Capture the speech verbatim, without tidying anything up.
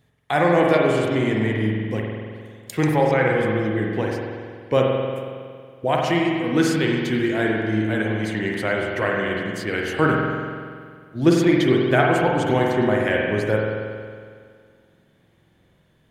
I don't know if that was just me, and maybe, like, Twin Falls, Idaho is a really weird place, but watching or listening to the Idaho, the Idaho Easter game, because I was driving, I didn't see it, I just heard it. Listening to it, that was what was going through my head, was that